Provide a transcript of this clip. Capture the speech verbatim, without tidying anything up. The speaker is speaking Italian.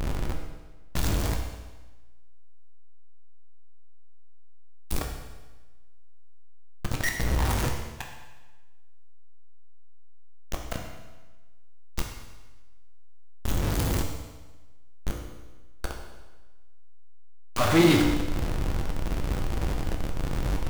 Qui